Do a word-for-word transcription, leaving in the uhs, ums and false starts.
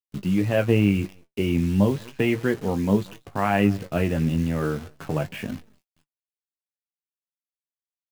do you have a a most favorite or most prized item in your collection?